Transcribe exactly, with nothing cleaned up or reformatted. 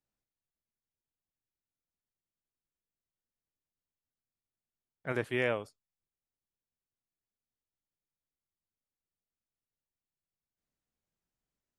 El de fideos.